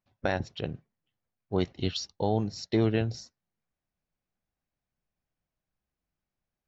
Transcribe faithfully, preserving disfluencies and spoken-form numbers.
bastion with its own students.